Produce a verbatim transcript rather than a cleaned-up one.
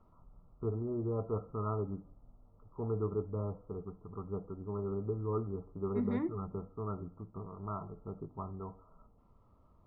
per mia idea personale di come dovrebbe essere questo progetto, di come dovrebbe svolgersi, dovrebbe mm-hmm. essere una persona del tutto normale, cioè che quando